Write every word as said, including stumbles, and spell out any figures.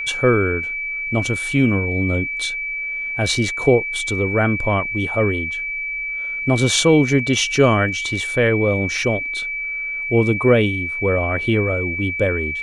heard, not a funeral note. As his corpse to the rampart we hurried. Not a soldier discharged his farewell shot, or the grave where our hero we buried.